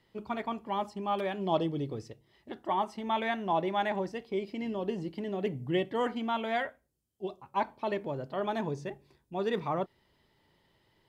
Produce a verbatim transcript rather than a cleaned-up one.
খন এখন trans Himalayan নদী বুলি কৈছে এটা ট্ৰান্স হিমালয়ান নদী মানে হৈছে সেইখিনি নদী যিখিনি নদী গ্ৰেটাৰ হিমালয়াৰ আগফালে পোৱা যায় তাৰ মানে হৈছে মই যদি ভাৰত